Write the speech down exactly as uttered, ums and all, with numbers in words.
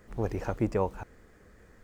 สวัสดีครับพี่โจครับ